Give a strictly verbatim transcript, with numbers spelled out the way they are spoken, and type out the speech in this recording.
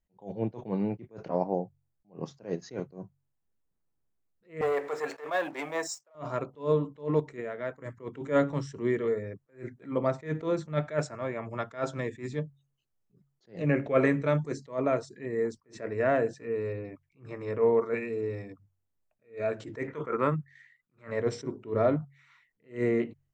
en conjunto como en un equipo de trabajo como los tres, ¿cierto? Eh, pues el tema del B I M es trabajar todo, todo lo que haga, por ejemplo, tú que vas a construir, eh, el- lo más que de todo es una casa, ¿no? Digamos, una casa, un edificio, Sí, en el cual entran pues todas las eh, especialidades, eh, ingeniero, eh, eh, arquitecto, perdón, ingeniero estructural, eh,